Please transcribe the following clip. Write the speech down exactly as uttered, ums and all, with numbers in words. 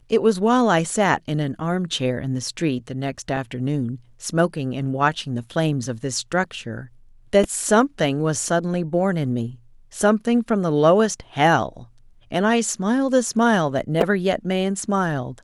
It was while I sat in an armchair in the street the next afternoon, smoking and watching the flames of this structure, that something was suddenly born in me, something from the lowest hell, and I smiled a smile that never yet man smiled.